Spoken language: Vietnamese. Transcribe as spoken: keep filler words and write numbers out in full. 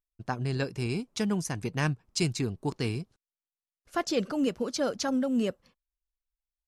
tạo nên lợi thế cho nông sản Việt Nam trên trường quốc tế. Phát triển công nghiệp hỗ trợ trong nông nghiệp